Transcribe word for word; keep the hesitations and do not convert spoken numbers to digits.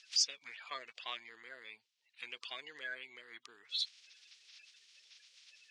set my heart upon your marrying, and upon your marrying Mary Bruce.